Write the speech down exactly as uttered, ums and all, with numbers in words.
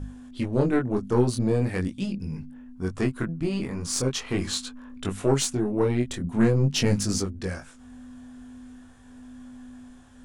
He wondered what those men had eaten that they could be in such haste to force their way to grim chances of death.